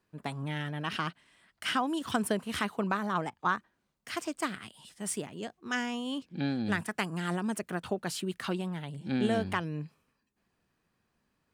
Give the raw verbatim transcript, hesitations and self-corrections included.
แต่งงานนะนะคะเขามีคอนเซิร์นคล้ายๆคนบ้านเราแหละว่าค่าใช้จ่ายจะเสียเยอะไหมหลังจากแต่งงานแล้วมันจะกระทบกับชีวิตเขายังไงเลิกกัน